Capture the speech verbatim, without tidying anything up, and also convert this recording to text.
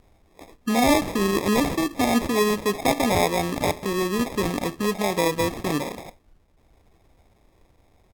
Manatee initially planned to leave the second Advent after releasing A Few Had Their Swindles.